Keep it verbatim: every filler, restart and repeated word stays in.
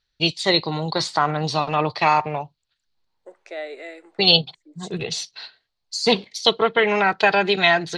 Svizzeri comunque stanno in zona Locarno, Ok, è un po' quindi difficile. eh, sì, sto proprio in una terra di mezzo,